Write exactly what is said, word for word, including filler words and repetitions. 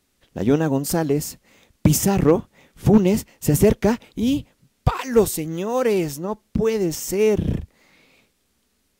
Layona González, Pizarro, Funes, se acerca y ¡palo, señores! ¡No puede ser!